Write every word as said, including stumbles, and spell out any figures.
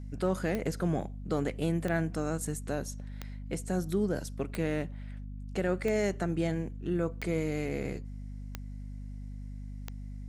Doge es como donde entran todas estas, estas dudas, porque creo que también lo que